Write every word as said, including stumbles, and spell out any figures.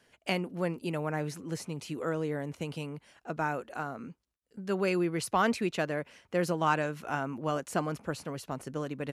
And when, you know, when I was listening to you earlier and thinking about um, the way we respond to each other, there's a lot of, um, well, it's someone's personal responsibility, but if